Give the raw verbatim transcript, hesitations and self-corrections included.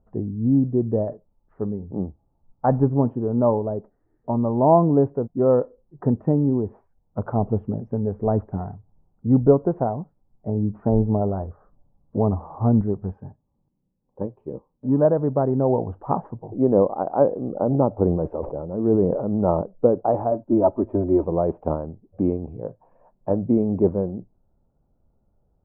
that you did that for me. Mm. I just want you to know, like, on the long list of your continuous accomplishments in this lifetime, you built this house and you changed my life one hundred percent. Thank you. You let everybody know what was possible. You know, I, I, I'm not putting myself down. I really, I'm not. But I had the opportunity of a lifetime being here and being given